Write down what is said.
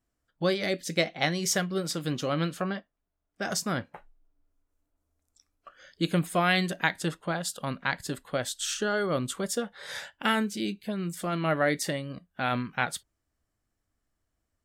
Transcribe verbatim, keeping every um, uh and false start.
Were you able to get any semblance of enjoyment from it? Let us know. You can find ActiveQuest on ActiveQuest Show on Twitter, and you can find my writing um, at